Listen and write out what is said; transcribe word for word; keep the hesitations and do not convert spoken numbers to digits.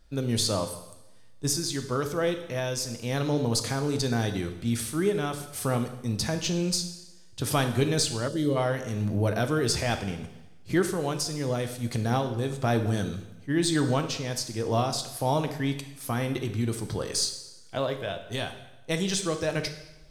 them yourself. This is your birthright as an animal most commonly denied you. Be free enough from intentions to find goodness wherever you are in whatever is happening. Here for once in your life, you can now live by whim. Here's your one chance to get lost, fall in a creek, find a beautiful place. I like that. Yeah. And he just wrote that in a... Tr-